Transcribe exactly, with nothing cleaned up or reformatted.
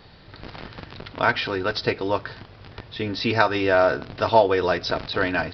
Well, actually, let's take a look so you can see how the uh, the hallway lights up. It's very nice.